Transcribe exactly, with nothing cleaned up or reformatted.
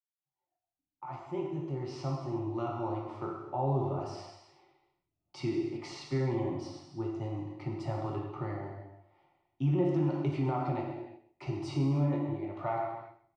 I think that there's something leveling for all of us to experience within contemplative prayer. Even if, if you're not going to continue in it and you're going to practice,